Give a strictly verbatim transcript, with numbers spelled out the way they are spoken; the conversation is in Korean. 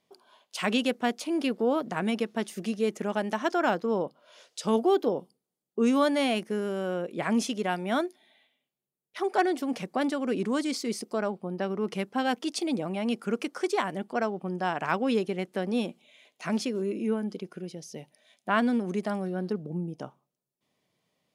자기 계파 챙기고 남의 계파 죽이기에 들어간다 하더라도 적어도 의원의 그 양식이라면 평가는 좀 객관적으로 이루어질 수 있을 거라고 본다. 그리고 계파가 끼치는 영향이 그렇게 크지 않을 거라고 본다라고 얘기를 했더니 당시 의원들이 그러셨어요. 나는 우리 당 의원들 못 믿어.